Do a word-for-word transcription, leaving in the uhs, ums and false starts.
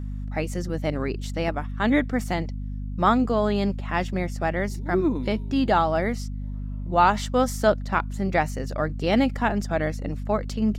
prices within reach. They have one hundred percent Mongolian cashmere sweaters from Ooh. fifty dollars, washable silk tops and dresses, organic cotton sweaters in fourteen